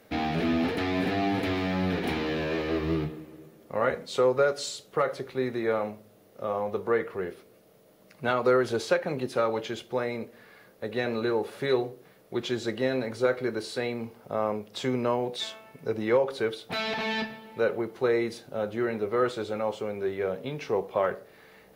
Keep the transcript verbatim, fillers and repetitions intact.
Alright, so that's practically the, um, uh, the break riff. Now there is a second guitar which is playing again a little fill, which is again exactly the same um, two notes, uh, the octaves that we played uh, during the verses and also in the uh, intro part.